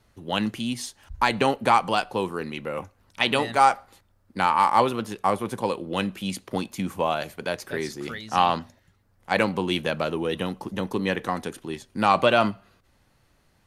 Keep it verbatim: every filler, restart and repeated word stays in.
One Piece. I don't got Black Clover in me, bro. I don't Man. got. Nah, I, I was about to. I was about to call it One Piece point two five, but that's crazy. That's crazy. Um, I don't believe that, by the way. Don't don't clip me out of context, please. Nah, but um,